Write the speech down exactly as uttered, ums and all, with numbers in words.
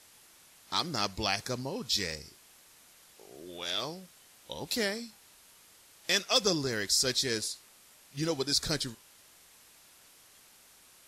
I'm not Black Emoji. Well, okay. And other lyrics such as, you know what this country